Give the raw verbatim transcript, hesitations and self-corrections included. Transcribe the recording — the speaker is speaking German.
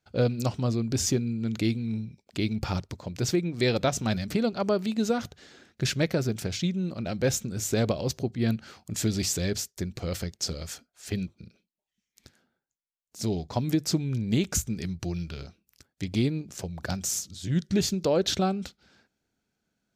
ähm, nochmal so ein bisschen einen Gegen, Gegenpart bekommt. Deswegen wäre das meine Empfehlung. Aber wie gesagt, Geschmäcker sind verschieden und am besten ist selber ausprobieren und für sich selbst den Perfect Surf finden. So, kommen wir zum nächsten im Bunde. Wir gehen vom ganz südlichen Deutschland